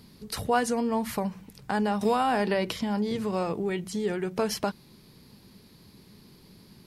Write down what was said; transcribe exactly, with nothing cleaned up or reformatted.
Trois ans de l'enfant. Anna Roy, elle a écrit un livre où elle dit le postpartum.